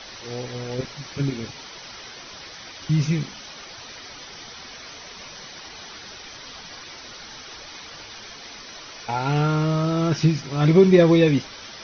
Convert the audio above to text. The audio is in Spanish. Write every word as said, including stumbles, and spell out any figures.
o es peligroso. Y si, ah, sí, algún día voy a visitar.